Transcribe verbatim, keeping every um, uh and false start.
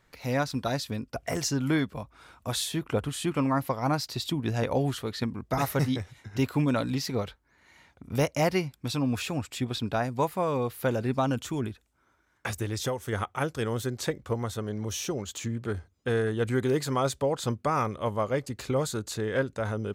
herrer som dig, Svend, der altid løber og cykler. Du cykler nogle gange fra Randers til studiet her i Aarhus for eksempel, bare fordi det kunne man lige så godt. Hvad er det med sådan nogle motionstyper som dig? Hvorfor falder det bare naturligt? Altså, det er lidt sjovt, for jeg har aldrig nogensinde tænkt på mig som en motionstype. Jeg dyrkede ikke så meget sport som barn, og var rigtig klodset til alt, der havde med